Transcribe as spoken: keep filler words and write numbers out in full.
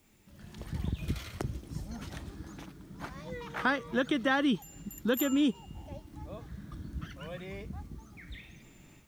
Hi, look at Daddy. Look at me.